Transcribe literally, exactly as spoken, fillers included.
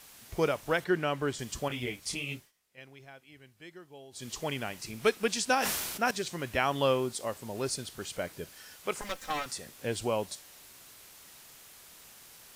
put up record numbers in twenty eighteen, and we have even bigger goals in twenty nineteen. But but just not not just from a downloads or from a listens perspective, but from a content as well.